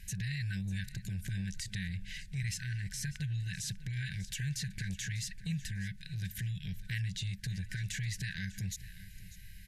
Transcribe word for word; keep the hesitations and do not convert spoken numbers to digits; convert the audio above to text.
Today, now we have to confirm it today, it is unacceptable that supply of transit countries interrupt the flow of energy to the countries that are concerned.